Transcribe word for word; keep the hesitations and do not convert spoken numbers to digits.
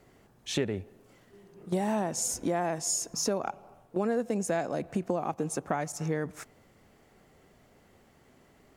shitty. Yes, yes. So one of the things that like people are often surprised to hear